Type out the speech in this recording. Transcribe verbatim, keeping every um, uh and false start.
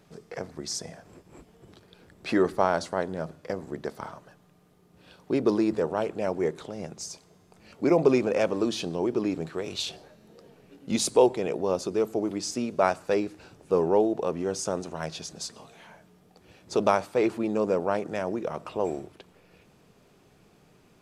of every sin. Purify us right now of every defilement. We believe that right now we are cleansed. We don't believe in evolution, Lord. We believe in creation. You spoke and it was, so therefore we receive by faith the robe of your Son's righteousness, Lord God. So by faith we know that right now we are clothed